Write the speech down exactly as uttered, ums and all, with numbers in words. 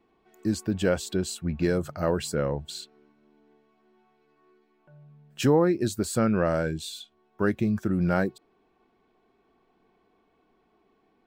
is the justice we give ourselves. Joy is the sunrise breaking through night.